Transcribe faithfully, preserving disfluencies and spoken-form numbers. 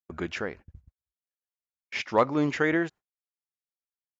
a good trade. Struggling traders,